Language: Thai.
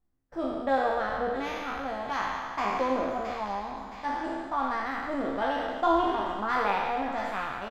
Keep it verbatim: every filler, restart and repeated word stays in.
คือเดินลงมาปุ๊บแม่ทักเลยว่าแบบแต่งตัวเหมือนคนท้องแต่คือตอนนั้นอ่ะคือหนูก็ต้องรีบออกจากบ้านแล้วเพราะมันจะสาย